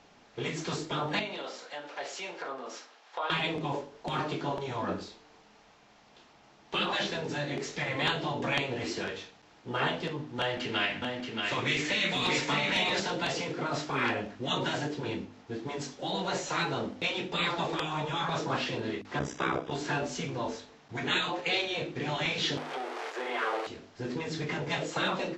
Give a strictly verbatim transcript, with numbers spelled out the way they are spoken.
leads to spontaneous and asynchronous firing of cortical neurons. Published in the Experimental Brain Research, nineteen ninety-nine. So they say about spontaneous and asynchronous firing. What does it mean? It means all of a sudden any part of our nervous machinery can start to send signals without any relation to the reality. That means we can get something